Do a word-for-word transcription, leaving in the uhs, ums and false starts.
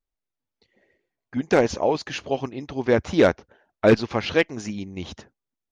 Günther ist ausgesprochen introvertiert, also verschrecken Sie ihn nicht.